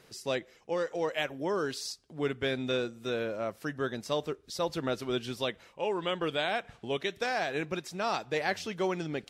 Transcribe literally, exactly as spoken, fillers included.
It's like, or or at worst would have been the the uh, Friedberg and Seltzer, Seltzer method, which is like, oh, remember that? Look at that. And, but it's not. They actually go into the me-